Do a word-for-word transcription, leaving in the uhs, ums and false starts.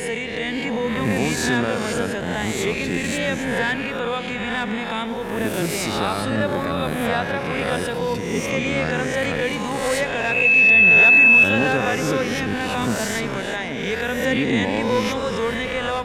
सही ट्रेन की बोगियों के बीच में आपको महसूस सकता है, लेकिन फिर भी अपनी जान की परवाह किए बिना अपने काम को पूरा करते हैं। आप सुविधापूर्वक अपनी यात्रा पूरी कर सको, इसके लिए कर्मचारी कड़ी धूप हो या कड़ाके की ठंड या फिर मूसलाधार बारिश हो, ये अपना काम करना ही पड़ता है। ये कर्मचारी ट्रेन की बोगियों को जोड़ने के अलावा